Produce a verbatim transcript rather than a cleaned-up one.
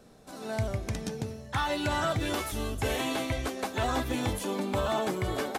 Love you. I love you today, love you tomorrow.